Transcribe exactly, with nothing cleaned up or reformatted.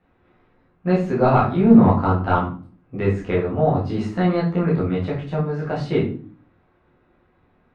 ですが、言うのは簡単ですけれども、実際にやってみるとめちゃくちゃ難しい